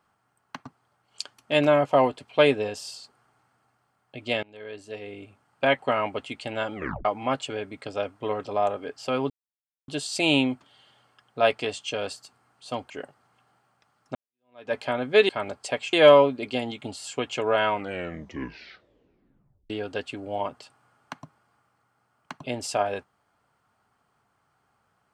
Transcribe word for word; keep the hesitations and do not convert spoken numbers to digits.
And now if I were to play this, again, there is a background, but you cannot make out much of it because I've blurred a lot of it. So it will just seem like it's just some picture. Now, if you don't like that kind of video, kind of text video, again, you can switch around and the video that you want inside it.